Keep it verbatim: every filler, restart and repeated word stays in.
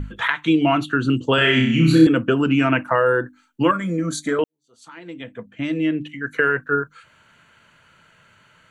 packing monsters in play, using an ability on a card, learning new skills, assigning a companion to your character.